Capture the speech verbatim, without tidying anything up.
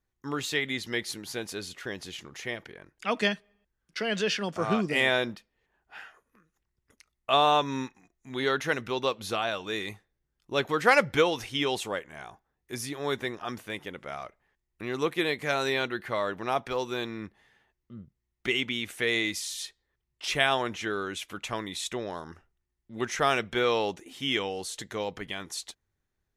Mercedes makes some sense as a transitional champion. Okay. Transitional for uh, who, then? And um, we are trying to build up Xia Li. Like, we're trying to build heels right now, is the only thing I'm thinking about. When you're looking at kind of the undercard, we're not building baby face challengers for Toni Storm. We're trying to build heels to go up against